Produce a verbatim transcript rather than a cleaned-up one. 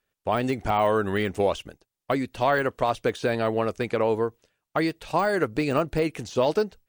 Finding power in reinforcement. Are you tired of prospects saying, I want to think it over? Are you tired of being an unpaid consultant?